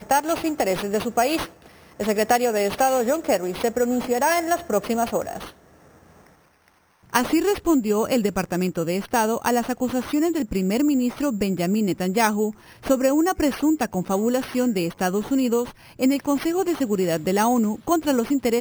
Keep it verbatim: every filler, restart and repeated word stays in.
los intereses de su país. El secretario de Estado John Kerry se pronunciará en las próximas horas. Así respondió el Departamento de Estado a las acusaciones del primer ministro Benjamin Netanyahu sobre una presunta confabulación de Estados Unidos en el Consejo de Seguridad de la ONU contra los intereses